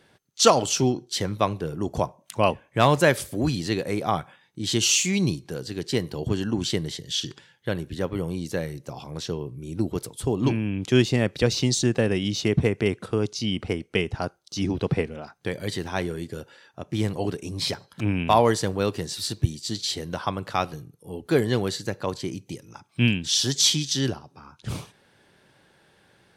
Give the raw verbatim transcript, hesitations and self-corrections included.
照出前方的路况，哇！然后再辅以这个 A R 一些虚拟的这个箭头或者路线的显示，让你比较不容易在导航的时候迷路或走错路。嗯，就是现在比较新世代的一些配备，科技配备它几乎都配了啦。对，而且它有一个呃 B N O 的音响，嗯 Bowers and Wilkins 是比之前的 Harman Kardon 我个人认为是再高阶一点啦。嗯，十七支喇叭。